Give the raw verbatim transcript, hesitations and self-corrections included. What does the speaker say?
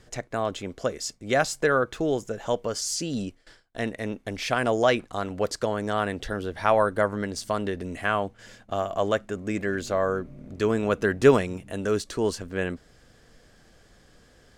technology in place. Yes, there are tools that help us see and, and, and shine a light on what's going on in terms of how our government is funded and how uh, elected leaders are doing what they're doing, and those tools have been